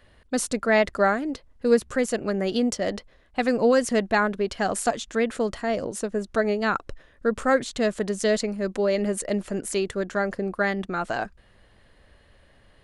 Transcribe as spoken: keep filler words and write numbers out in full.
Mister Gradgrind, who was present when they entered, having always heard Bounderby tell such dreadful tales of his bringing up, reproached her for deserting her boy in his infancy to a drunken grandmother.